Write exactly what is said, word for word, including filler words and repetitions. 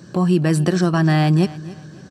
Pohybe zdržované ne...